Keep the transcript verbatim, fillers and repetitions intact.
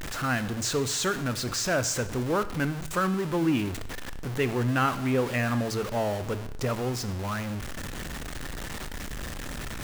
timed and so certain of success that the workmen firmly believed that they were not real animals at all, but devils and lions.